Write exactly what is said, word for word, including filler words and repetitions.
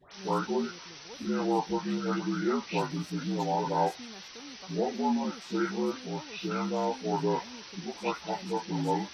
frankly, seeing what fucking everybody is fucking thinking a lot about what were my favorite or standout or the people I talked about the most